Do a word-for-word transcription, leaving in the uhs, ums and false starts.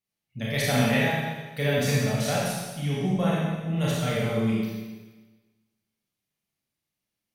D'aquesta manera, queden sempre alçats i ocupen un espai reduït.